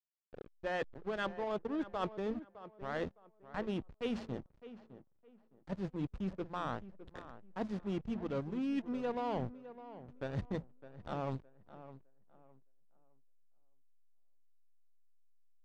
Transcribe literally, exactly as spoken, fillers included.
that when I'm going through something, right, I need patience. I just need peace of mind. I just need people to leave me alone. um, um,